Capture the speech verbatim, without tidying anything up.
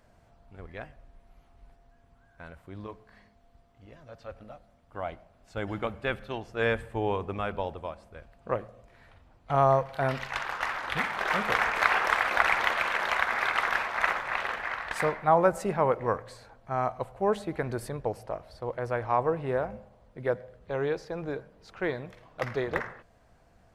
There we go. And if we look, yeah, that's opened up. Great. So we've got DevTools there for the mobile device there. Right. Uh, and okay. So now let's see how it works. Uh, of course, you can do simple stuff. So as I hover here, you get areas in the screen updated.